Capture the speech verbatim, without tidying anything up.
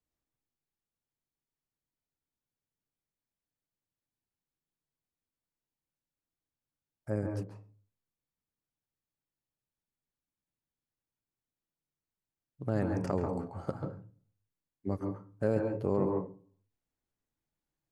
Evet. Aynen, tavuk. Bak, evet, doğru.